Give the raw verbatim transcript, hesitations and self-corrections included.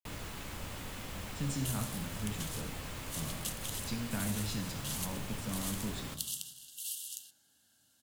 甚至他可能会觉得呃惊呆在现场，然后不知道要做什么。